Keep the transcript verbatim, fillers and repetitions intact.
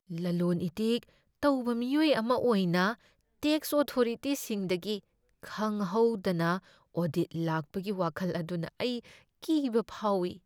ꯂꯂꯣꯟ ꯏꯇꯤꯛ ꯇꯧꯕ ꯃꯤꯑꯣꯏ ꯑꯃ ꯑꯣꯏꯅ, ꯇꯦꯛꯁ ꯑꯣꯊꯣꯔꯤꯇꯤꯁꯤꯡꯗꯒꯤ ꯈꯪꯍꯧꯗꯅ ꯑꯣꯗꯤꯠ ꯂꯥꯛꯄꯒꯤ ꯋꯥꯈꯜ ꯑꯗꯨꯅ ꯑꯩ ꯀꯤꯕ ꯐꯥꯎꯏ꯫